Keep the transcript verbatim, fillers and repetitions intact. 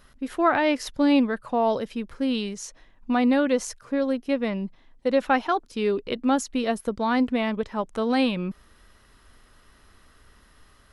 Before I explain recall, if you please, my notice clearly given that if I helped you, it must be as the blind man would help the lame.